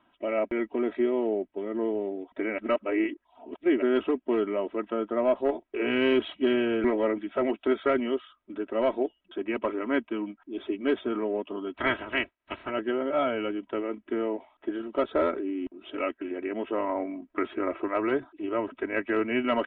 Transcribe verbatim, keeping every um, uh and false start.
para el colegio poderlo tener ahí. De eso, pues la oferta de trabajo es que lo garantizamos tres años de trabajo, sería parcialmente un de seis meses, luego otro de tres, así. Para que venga el ayuntamiento tiene su casa y se la alquilaríamos a un precio razonable y vamos, tenía que venir nada más